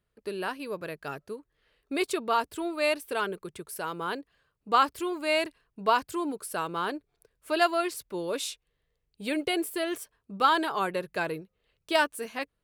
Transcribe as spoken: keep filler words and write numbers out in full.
اللہ وبرکاتہ مےٚ چھُ باتھروٗم ویر سرٛانہٕ کُٹھیُک سامان باتھروٗم ویر باتھروٗمُک سامان فٔلَوٲرٕس پوش یُٹٮ۪نسِلس بانہٕ آرڈر کرٕنۍ، کیٛاہ ژٕ ہٮ۪کہٕ